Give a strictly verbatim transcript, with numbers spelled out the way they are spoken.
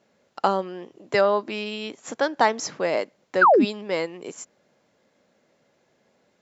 um there will be certain times where the green man is